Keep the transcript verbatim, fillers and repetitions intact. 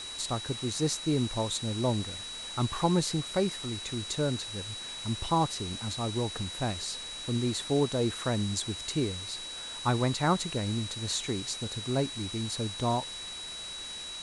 I could resist the impulse no longer, and promising faithfully to return to them, and parting, as I will confess, from these four-day friends with tears, I went out again into the streets that had lately been so dark